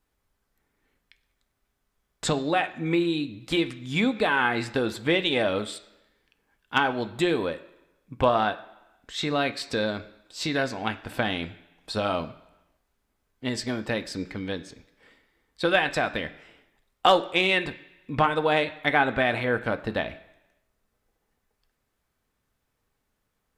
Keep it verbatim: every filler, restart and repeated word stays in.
to let me give you guys those videos, I will do it. But she likes to, she doesn't like the fame. So it's going to take some convincing. So that's out there. Oh, and by the way, I got a bad haircut today.